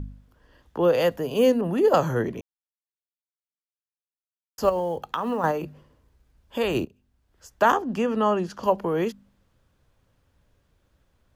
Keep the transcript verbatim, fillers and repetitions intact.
But at the end, we are hurting. So I'm like, hey, stop giving all these corporations